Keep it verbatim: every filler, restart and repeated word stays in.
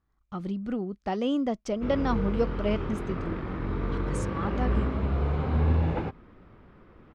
ಅವ್ರಿಬ್ರೂ ತಲೆಯಿಂದ ಚೆಂಡನ್ನ ಹೊಡ್ಯೋಕ್ ಪ್ರಯತ್ನಿಸ್ತಿದ್ರು. ಅಕಸ್ಮಾತ್ತಾಗಿ